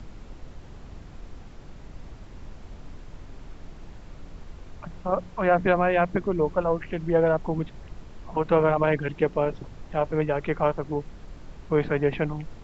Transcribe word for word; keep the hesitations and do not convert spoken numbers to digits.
और और या फिर हमारे यहाँ पे कोई लोकल आउटलेट भी अगर आपको कुछ हो तो, अगर हमारे घर के पास यहाँ पे मैं जाके खा सकूँ, कोई सजेशन हो।